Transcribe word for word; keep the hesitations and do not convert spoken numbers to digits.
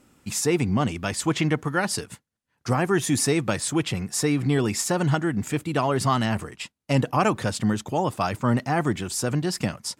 saving money by switching to Progressive. Drivers who save by switching save nearly seven hundred fifty dollars on average, and auto customers qualify for an average of seven discounts.